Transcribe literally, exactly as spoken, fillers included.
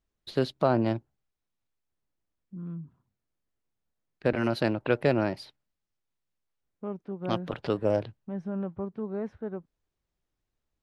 Es España, Mm, pero no sé, no creo que no es. No, Portugal. Portugal. Me sonó portugués, pero